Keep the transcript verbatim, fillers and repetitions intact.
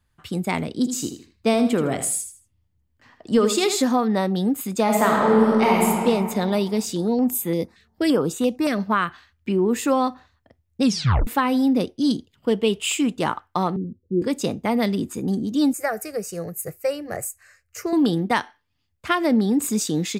拼在了一起 dangerous。 有些时候呢，名词加上 O U S 变成了一个形容词，会有一些变化，比如说那发音的 e 会被去掉。哦，举个简单的例子，你一定知道这个形容词 famous 出名的，它的名词形式